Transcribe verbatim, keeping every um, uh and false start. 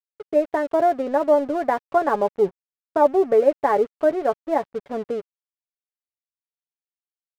ସେ ତାଙ୍କର ଦୀନବନ୍ଧୁ ଡାକ ନାମକୁ ସବୁବେଳେ ତାରିଫ କରି ରଖି ଆସୁଛନ୍ତି।